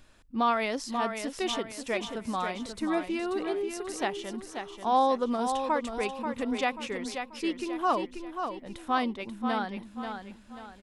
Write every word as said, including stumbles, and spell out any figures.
Marius, Marius had sufficient Marius strength sufficient of mind strength to mind review to in review succession, in succession all the most all heartbreaking, the most heartbreaking conjectures, conjectures, seeking hope, seeking hope and finding, finding none. none.